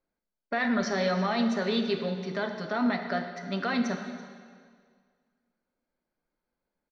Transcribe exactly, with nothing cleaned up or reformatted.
Pärnu sai oma ainsa viigipunkti Tartu Tammekalt ning ainsa